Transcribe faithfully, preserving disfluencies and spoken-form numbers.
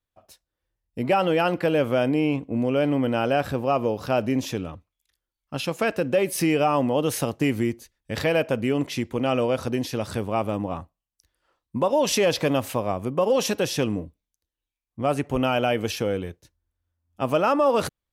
הגענו ינקלה ואני ומולנו מנהלי החברה ועורכי הדין שלה. השופטת די צעירה ומאוד אסרטיבית החלה את הדיון כשהיא פונה לעורך הדין של החברה ואמרה, ברור שיש כאן הפרה וברור שתשלמו. ואז היא פונה אליי ושואלת, אבל למה עורך